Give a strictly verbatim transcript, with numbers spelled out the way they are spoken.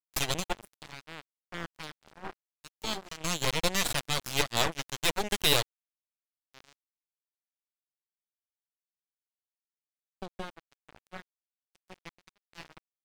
ಎರಡನೇ ಶತಾಬ್ದಿಯ ಆಳ್ವಿಕೆಗೆ ಹೊಂದಿಕೆಯಾಗಿದೆ.